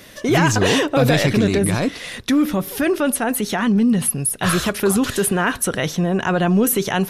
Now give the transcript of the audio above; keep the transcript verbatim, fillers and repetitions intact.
Ja, wieso? Bei welcher Gelegenheit? Du, vor fünfundzwanzig Jahren mindestens. Also ich habe versucht, das nachzurechnen, aber da muss ich Anfang